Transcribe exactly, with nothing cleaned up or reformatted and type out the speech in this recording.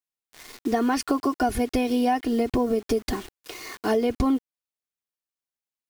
Damaskoko kafetegiak lepo beteta. Alepon